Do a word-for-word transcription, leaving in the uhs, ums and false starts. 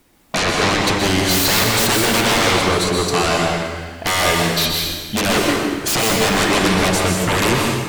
are going to be eliminated most of the time, and, you know, some of them are even less than forty.